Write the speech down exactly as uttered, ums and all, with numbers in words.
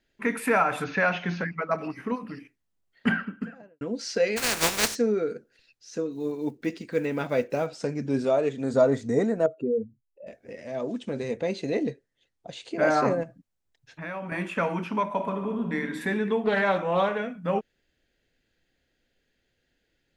O que que você acha? Você acha que isso aí vai dar bons frutos? Cara, não sei, né? Vamos ver se o, se o, o pique que o Neymar vai estar, o sangue dos olhos nos olhos dele, né? Porque é, é a última, de repente, dele? Acho que vai ser, É, né? realmente é a última Copa do Mundo dele. Se ele não ganhar agora, não